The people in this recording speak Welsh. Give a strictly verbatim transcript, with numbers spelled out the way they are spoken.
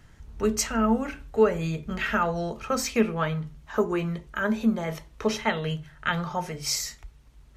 Bwytäwr gwe yng nghawl Rhoshirwaun, Hywyn, Anhunedd, Pwllheli, anghofus.